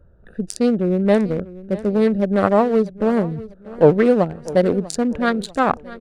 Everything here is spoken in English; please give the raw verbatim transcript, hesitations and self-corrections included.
could seem to remember that the wind had not always blown, or realized that it would sometimes stop